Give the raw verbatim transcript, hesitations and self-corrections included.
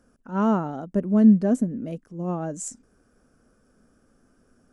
Ah, but one doesn't make laws.